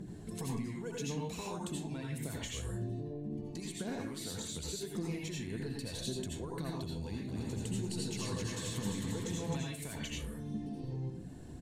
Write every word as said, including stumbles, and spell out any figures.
from the original power tool manufacturer. These batteries are specifically engineered and tested to work optimally with the tools and chargers from the original manufacturer.